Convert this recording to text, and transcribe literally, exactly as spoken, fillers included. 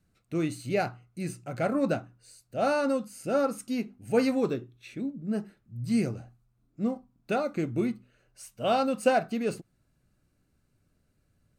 То есть я из огорода стану царский воевода. Чудно дело. Ну, так и быть. Стану, царь, тебе служить.